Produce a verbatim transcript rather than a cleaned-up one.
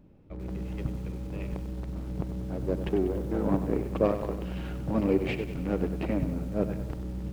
I've got two. I've got one lady clock with one ladyship and another ten with another.